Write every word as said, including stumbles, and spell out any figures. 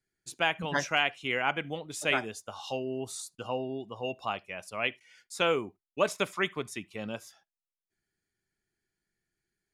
back on okay. track here. I've been wanting to say okay. this the whole, the whole, the whole podcast. All right. So, what's the frequency, Kenneth?